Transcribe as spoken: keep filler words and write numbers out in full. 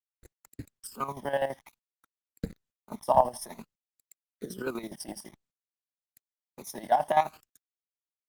Snowbrick. That's all the same. It's really, it's easy. Okay, so you got that.